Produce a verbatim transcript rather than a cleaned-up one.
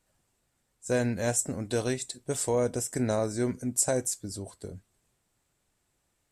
Seinen ersten Unterricht, bevor er das Gymnasium in Zeitz besuchte.